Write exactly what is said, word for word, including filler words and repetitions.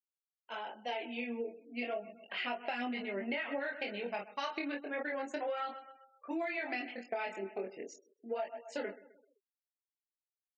uh, that you, you know, have found in your network and you have coffee with them every once in a while. Who are your mentors, guides, and coaches? What sort of